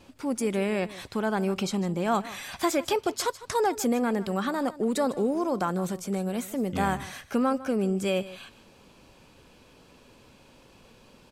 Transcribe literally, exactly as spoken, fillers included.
캠프지를 돌아다니고 계셨는데요. 사실 캠프 첫 턴을 진행하는 동안 하나는 오전, 오후로 나눠서 진행을 했습니다. 예. 그만큼 이제